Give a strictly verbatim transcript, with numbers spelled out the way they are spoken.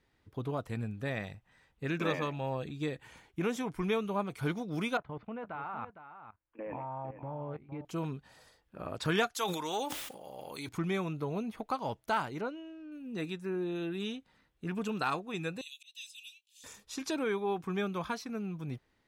보도가 되는데 예를 들어서 네. 뭐 이게 이런 식으로 불매운동하면 결국 우리가 더 손해다. 네. 어, 뭐 이게 좀 어, 전략적으로 어, 이 불매운동은 효과가 없다 이런 얘기들이 일부 좀 나오고 있는데 여기에 대해서는 실제로 이거 불매운동 하시는 분이